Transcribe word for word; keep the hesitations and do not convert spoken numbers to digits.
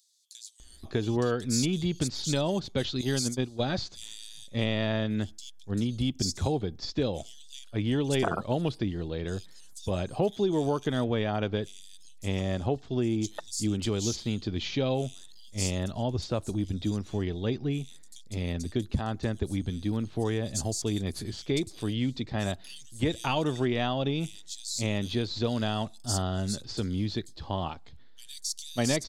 because we're knee-deep in snow, especially here in the Midwest, and we're knee-deep in COVID still, a year later, almost a year later. But hopefully we're working our way out of it, and hopefully you enjoy listening to the show and all the stuff that we've been doing for you lately, and the good content that we've been doing for you, and hopefully it's an escape for you to kind of get out of reality and just zone out on some music talk. My next